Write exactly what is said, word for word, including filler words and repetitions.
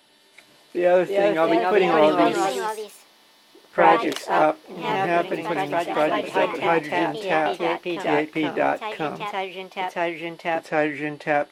The other thing, I'll be putting all these projects up and happening putting these projects up at hydrogen tap, T A P dot com. It's hydrogen tap.